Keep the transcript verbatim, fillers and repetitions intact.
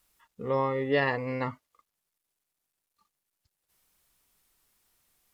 lo yen